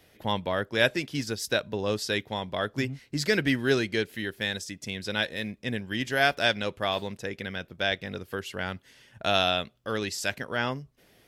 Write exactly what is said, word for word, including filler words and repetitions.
Saquon Barkley. I think he's a step below Saquon Barkley. Mm-hmm. He's going to be really good for your fantasy teams. And I and, and in redraft, I have no problem taking him at the back end of the first round, uh, early second round.